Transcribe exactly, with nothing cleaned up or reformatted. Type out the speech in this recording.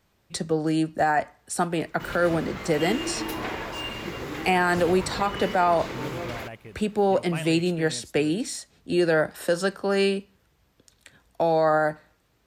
to believe that something occurred when it didn't. And we talked about people invading your space, either physically or